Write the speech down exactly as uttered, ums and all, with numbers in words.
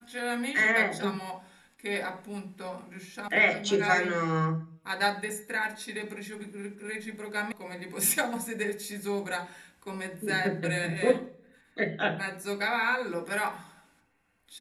C'è amici Eh, facciamo che appunto riusciamo eh, ci magari fanno... ad addestrarci repro- reciprocamente, come li possiamo sederci sopra come zebre e mezzo cavallo, però